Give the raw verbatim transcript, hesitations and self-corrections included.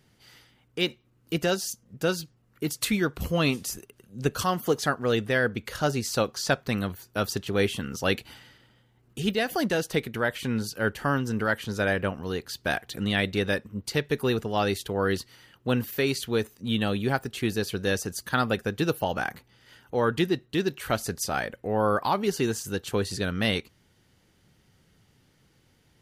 It it does does it's to your point. The conflicts aren't really there because he's so accepting of of situations. Like, he definitely does take directions or turns in directions that I don't really expect. And the idea that typically with a lot of these stories, when faced with, you know, you have to choose this or this, it's kind of like the do the fallback or do the do the trusted side, or obviously this is the choice he's going to make.